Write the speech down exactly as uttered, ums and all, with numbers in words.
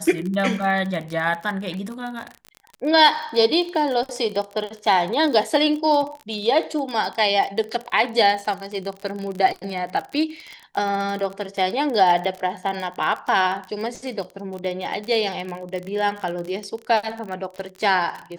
dendam kah, jat-jatan kayak gitu Kakak? Enggak, jadi kalau si dokter Cha-nya nggak selingkuh, dia cuma kayak deket aja sama si dokter mudanya, tapi uh, dokter Cha-nya nggak ada perasaan apa-apa, cuma si dokter mudanya aja yang emang udah bilang kalau dia suka sama dokter Cha gitu.